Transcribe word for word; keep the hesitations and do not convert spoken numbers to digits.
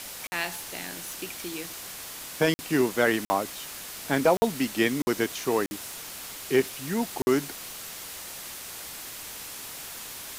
cast and speak to you. Thank you very much. And I will begin with a choice. If you could